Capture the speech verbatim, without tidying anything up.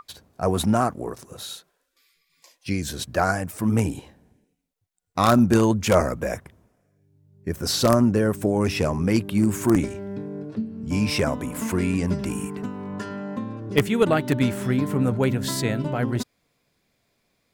I was not worthless. Jesus died for me. I'm Bill Jarabek. If the Son therefore shall make you free, ye shall be free indeed. If you would like to be free from the weight of sin by receiving